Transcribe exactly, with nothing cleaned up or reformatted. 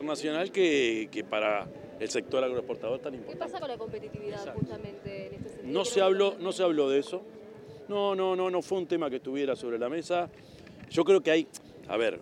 Nacional que, que para el sector agroexportador tan importante. ¿Qué pasa con la competitividad Exacto. justamente en este sentido? No se habló, no se habló de eso. No, no, no, no fue un tema que estuviera sobre la mesa. Yo creo que hay, a ver,